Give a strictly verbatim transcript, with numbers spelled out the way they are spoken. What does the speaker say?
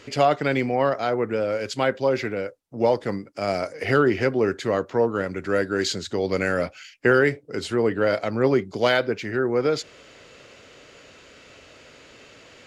talking anymore, I would, uh, it's my pleasure to welcome uh, Harry Hibbeler to our program, to Drag Racing's Golden Era. Harry, it's really great. I'm really glad that you're here with us.